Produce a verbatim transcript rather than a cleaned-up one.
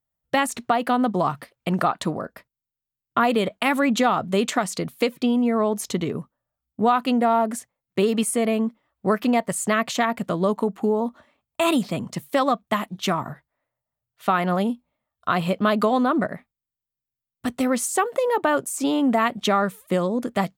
Best bike on the block, and got to work. I did every job they trusted fifteen-year-olds to do. Walking dogs, babysitting, working at the snack shack at the local pool, anything to fill up that jar. Finally, I hit my goal number. But there was something about seeing that jar filled that